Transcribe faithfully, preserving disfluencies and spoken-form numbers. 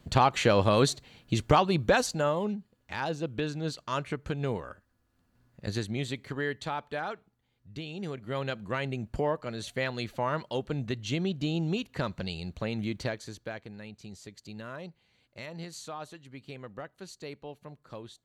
talk show host. He's probably best known as a business entrepreneur. As his music career topped out, Dean, who had grown up grinding pork on his family farm, opened the Jimmy Dean Meat Company in Plainview, Texas back in nineteen sixty-nine, and his sausage became a breakfast staple from coast